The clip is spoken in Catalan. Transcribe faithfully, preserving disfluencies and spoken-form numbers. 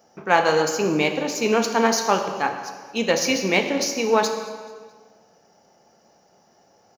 amplada de cinc metres si no estan asfaltats i de sis metres si ho estan.